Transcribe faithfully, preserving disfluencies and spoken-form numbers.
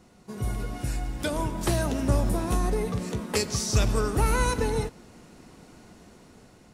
Don't tell nobody, it's a